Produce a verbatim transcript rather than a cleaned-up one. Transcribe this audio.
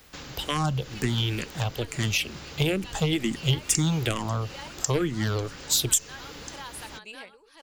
Podbean application and pay the eighteen dollars per year subscription.